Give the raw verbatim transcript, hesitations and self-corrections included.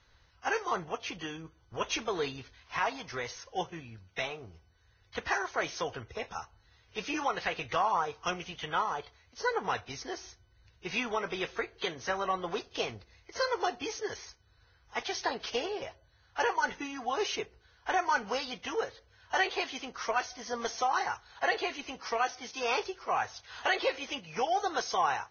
I don't mind what you do, what you believe, how you dress, or who you bang. To paraphrase Salt and Pepper, if you want to take a guy home with you tonight, it's none of my business. If you want to be a frick and sell it on the weekend, it's none of my business. I just don't care. I don't mind who you worship. I don't mind where you do it. I don't care if you think Christ is a Messiah. I don't care if you think Christ is the Antichrist. I don't care if you think you're the Messiah.